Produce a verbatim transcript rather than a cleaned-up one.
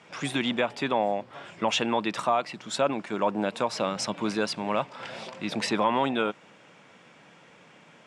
Plus de liberté dans l'enchaînement des tracks et tout ça, donc euh, l'ordinateur ça s'imposait à ce moment-là. Et donc c'est vraiment une...